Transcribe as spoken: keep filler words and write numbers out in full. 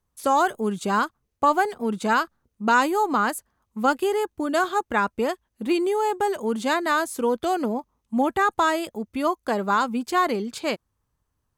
સૌર ઊર્જા, પવન ઊર્જા, બાયોમાસ વગેરે પુનઃપ્રાપ્ય રિન્યૂએબલ ઊર્જાના સ્રોતોનો મોટા પાયે ઉપયોગ કરવા વિચારેલ છે.